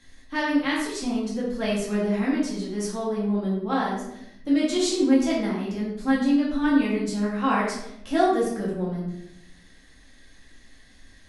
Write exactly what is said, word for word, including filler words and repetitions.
Having ascertained the place where the hermitage of this holy woman was, the magician went at night, and plunging a poniard into her heart, killed this good woman.